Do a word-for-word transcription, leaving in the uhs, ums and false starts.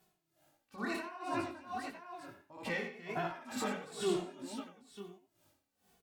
three thousand? Okay, I'm just going to assume.